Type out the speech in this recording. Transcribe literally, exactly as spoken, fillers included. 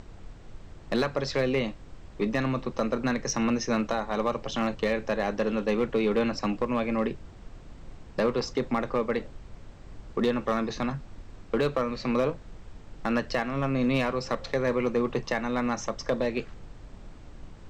ಎಲ್ಲ ಪರೀಕ್ಷೆಗಳಲ್ಲಿ ವಿಜ್ಞಾನ ಮತ್ತು ತಂತ್ರಜ್ಞಾನಕ್ಕೆ ಸಂಬಂಧಿಸಿದಂತಹ ಹಲವಾರು ಪ್ರಶ್ನೆಗಳನ್ನು ಕೇಳಿರ್ತಾರೆ. ಆದ್ದರಿಂದ ದಯವಿಟ್ಟು ಈ ವಿಡಿಯೋನ ಸಂಪೂರ್ಣವಾಗಿ ನೋಡಿ, ದಯವಿಟ್ಟು ಸ್ಕಿಪ್ ಮಾಡ್ಕೋಬೇಡಿ. ವಿಡಿಯೋನ ಪ್ರಾರಂಭಿಸೋಣ. ವಿಡಿಯೋ ಪ್ರಾರಂಭಿಸುವ ಮೊದಲು ನನ್ನ ಚಾನಲ್ ಅನ್ನು ಇನ್ನೂ ಯಾರು ಸಬ್ಸ್ಕ್ರೈಬ್ ಆಗಿಲ್ಲ, ದಯವಿಟ್ಟು ಚಾನಲ್ ಅನ್ನು ಸಬ್ಸ್ಕ್ರೈಬ್ ಆಗಿ